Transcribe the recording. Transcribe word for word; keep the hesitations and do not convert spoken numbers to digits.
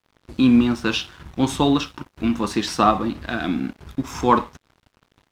imensas consolas, porque como vocês sabem, um, o forte